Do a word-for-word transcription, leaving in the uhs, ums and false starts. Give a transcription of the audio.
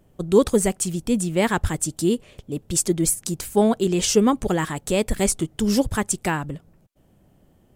D'autres activités d'hiver à pratiquer, les pistes de ski de fond et les chemins pour la raquette restent toujours praticables.